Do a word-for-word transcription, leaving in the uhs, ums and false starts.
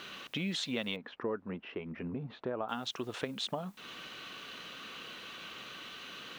"Do you see any extraordinary change in me?" Stella asked with a faint smile.